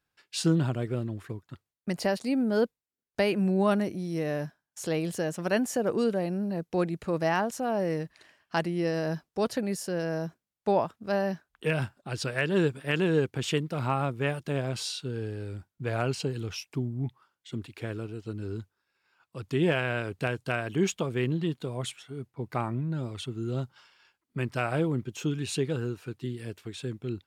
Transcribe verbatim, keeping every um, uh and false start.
Siden har der ikke været nogen flugter. Men tag os lige med bag murene i øh, Slagelse. Altså, hvordan ser det ud derinde? Bor de på værelser? Øh, har de øh, bordtennisbord? Øh, Hvad... Ja, altså alle, alle patienter har hver deres øh, værelse eller stue, som de kalder det dernede. Og det er, der, der er lyst og venligt, også på gangene og så videre. Men der er jo en betydelig sikkerhed, fordi at for eksempel